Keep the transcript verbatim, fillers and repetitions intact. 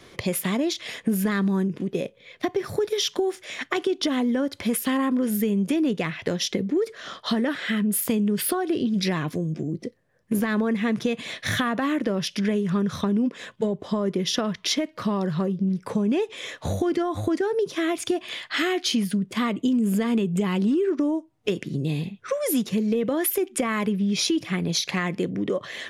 پسرش زمان بوده و به خودش گفت اگه جلاد پسرم رو زنده نگه داشته بود حالا هم سن و سال این جوون بود. زمان هم که خبر داشت ریحان خانوم با پادشاه چه کارهایی میکنه خدا خدا میکرد که هرچی زودتر این زن دلیر رو ببینه. روزی که لباس درویشی تنش کرده بود و